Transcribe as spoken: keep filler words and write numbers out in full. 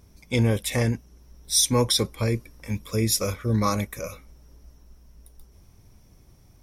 In a tent, smokes a pipe and plays the harmonica.